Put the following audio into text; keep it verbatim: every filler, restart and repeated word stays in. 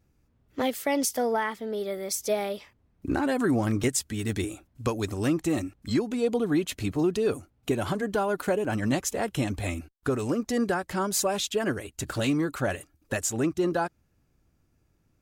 My friends still laugh at me to this day. Not everyone gets B two B, but with LinkedIn, you'll be able to reach people who do. Get a one hundred dollars credit on your next ad campaign. Go to linkedin dot com slash generate to claim your credit. That's LinkedIn dot com.